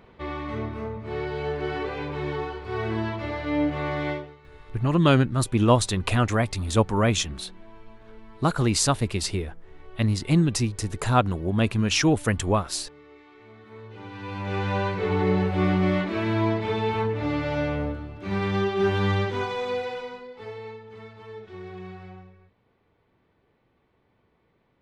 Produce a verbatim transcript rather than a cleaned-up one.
But not a moment must be lost in counteracting his operations. Luckily Suffolk is here, and his enmity to the Cardinal will make him a sure friend to us.